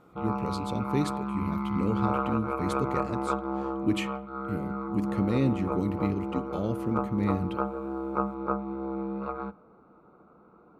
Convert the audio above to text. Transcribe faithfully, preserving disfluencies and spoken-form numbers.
your presence on Facebook. You have to know how to do Facebook ads, which, you know, with command, you're going to be able to do all from command.